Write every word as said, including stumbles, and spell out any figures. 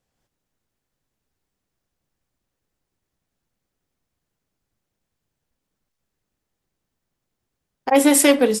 Mas é sempre